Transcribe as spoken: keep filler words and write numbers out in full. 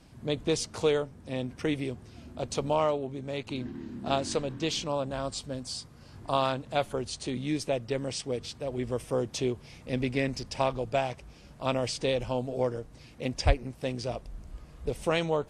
make this clear and preview. Uh, tomorrow we'll be making uh, some additional announcements on efforts to use that dimmer switch that we've referred to and begin to toggle back on our stay-at-home order and tighten things up. The framework